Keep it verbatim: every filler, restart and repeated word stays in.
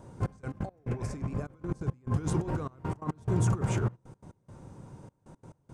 and all will see the evidence of the invisible God promised in Scripture.